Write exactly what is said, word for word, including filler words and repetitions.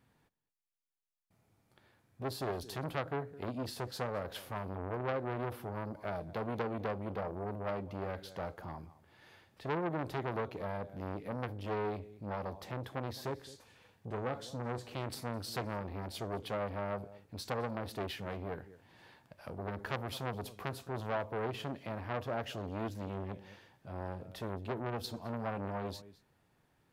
This is Tim Tucker, A E six L X, from the Worldwide Radio Forum at w w w dot worldwide d x dot com. Today we're going to take a look at the M F J Model ten twenty-six Deluxe Noise Canceling Signal Enhancer, which I have installed on my station right here. Uh, we're going to cover some of its principles of operation and how to actually use the unit uh, to get rid of some unwanted noise.